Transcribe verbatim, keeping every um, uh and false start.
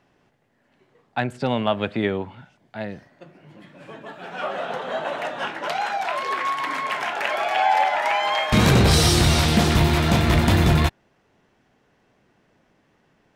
I'm still in love with you. I...